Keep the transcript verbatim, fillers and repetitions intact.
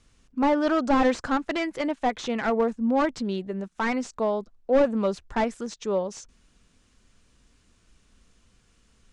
My little daughter's confidence and affection are worth more to me than the finest gold or the most priceless jewels.